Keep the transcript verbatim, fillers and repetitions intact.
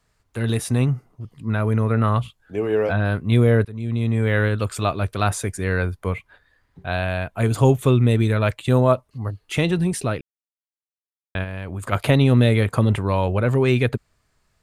they're listening. Now we know they're not. New era. Uh, new era. The new, new, new era looks a lot like the last six eras. But uh, I was hopeful maybe they're like, you know what? We're changing things slightly. Uh, we've got Kenny Omega coming to Raw. Whatever way you get the